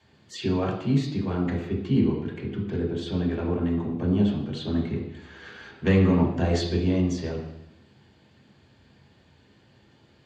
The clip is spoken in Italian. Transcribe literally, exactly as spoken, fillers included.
Spazio artistico anche affettivo, perché tutte le persone che lavorano in compagnia sono persone che vengono da esperienze